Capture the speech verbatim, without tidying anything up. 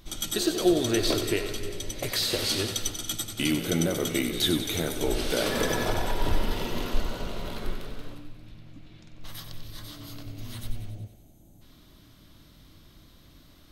Isn't all this a bit excessive? You can never be too careful, Daniel.